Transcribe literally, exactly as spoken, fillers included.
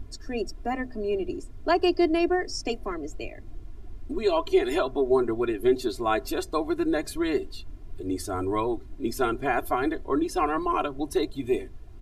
creates better communities. Like a good neighbor, State Farm is there. We all can't help but wonder what adventures lie just over the next ridge. A Nissan Rogue, Nissan Pathfinder, or Nissan Armada will take you there.